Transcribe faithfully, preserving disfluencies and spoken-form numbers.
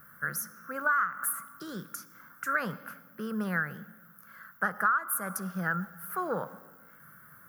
Relax, eat, drink, be merry. But God said to him, Fool,